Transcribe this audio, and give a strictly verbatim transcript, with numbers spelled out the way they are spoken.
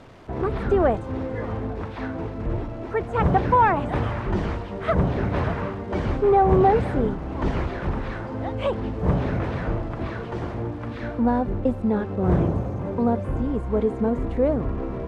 Let's do it. Protect the forest. No mercy. Love is not blind. Love sees what is most true.